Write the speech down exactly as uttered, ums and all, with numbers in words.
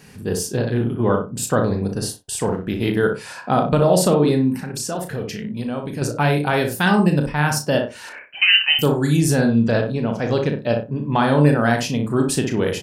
this, uh, who are struggling with this sort of behavior, uh, but also in kind of self-coaching, you know, because I, I have found in the past that the reason that, you know, if I look at, at my own interaction in group situations,